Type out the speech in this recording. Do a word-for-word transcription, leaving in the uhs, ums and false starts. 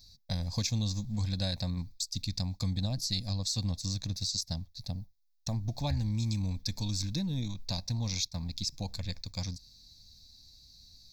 Хоч воно виглядає там стільки там комбінацій, але все одно це закрита система. Ти там, там буквально мінімум, ти коли з людиною, та, ти можеш там якийсь покер, як то кажуть,